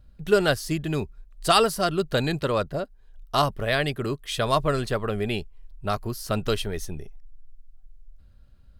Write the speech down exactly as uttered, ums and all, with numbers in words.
ఫ్లైట్లో నా సీటును చాలాసార్లు తన్నిన తర్వాత ఆ ప్రయాణీకుడు క్షమాపణలు చెప్పడం విని నాకు సంతోషమేసింది.